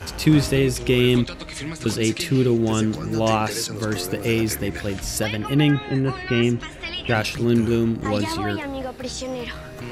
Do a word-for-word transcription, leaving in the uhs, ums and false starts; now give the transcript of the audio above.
Tuesday's game was a two to one loss versus the A's. They played seven innings in this game. Josh Lindblom was your